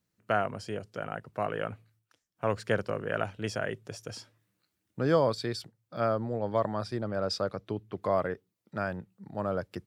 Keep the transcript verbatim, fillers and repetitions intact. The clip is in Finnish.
pääomasijoittajana aika paljon. Haluatko kertoa vielä lisää itsestäsi? No joo, siis äh, mulla on varmaan siinä mielessä aika tuttu kaari näin monellekin